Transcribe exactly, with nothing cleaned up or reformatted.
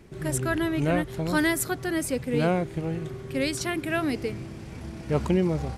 کس کار نمیکنه؟ خانه از خودتان است یا کرایه؟ نه کرایه. کرایه چند کرا میده؟ یکونیم هزار.